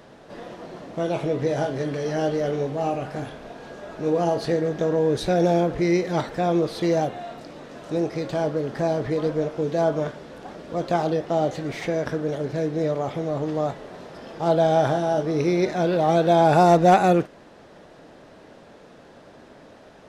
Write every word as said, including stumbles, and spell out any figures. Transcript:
فنحن في هذه الليالي المباركة نواصل دروسنا في أحكام الصيام من كتاب الكافي لابن قدامة وتعليقات للشيخ ابن عثيمين رحمه الله على هذه على هذا